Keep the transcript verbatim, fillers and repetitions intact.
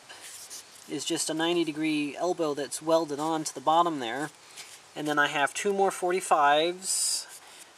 is just a ninety degree elbow that's welded on to the bottom there. And then I have two more forty-fives.